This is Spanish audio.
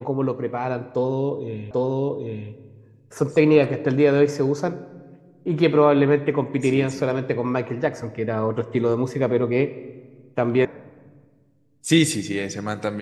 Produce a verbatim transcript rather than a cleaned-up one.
cómo lo preparan, todo, eh, todo eh, son técnicas que hasta el día de hoy se usan y que probablemente competirían sí, sí. solamente con Michael Jackson, que era otro estilo de música, pero que también... Sí, sí, sí, ese man también